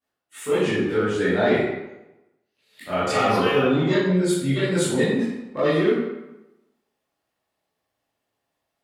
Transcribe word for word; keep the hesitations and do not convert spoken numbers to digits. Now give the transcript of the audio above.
frigid Thursday night. Uh, Tom, are you getting this? You getting this wind by you?